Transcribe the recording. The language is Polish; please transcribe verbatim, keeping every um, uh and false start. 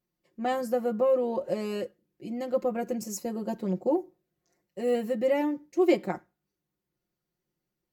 mając do wyboru y, innego pobratymcę swojego gatunku, y, wybierają człowieka.